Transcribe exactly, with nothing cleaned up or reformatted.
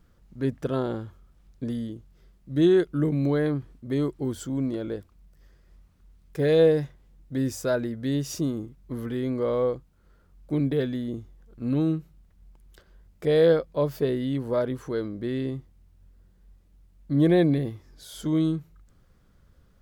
Be tra li be lomuem be osu niele ke be sali be si vre ngho kundeli nu ke ofeyi vari fuem be nyinene sui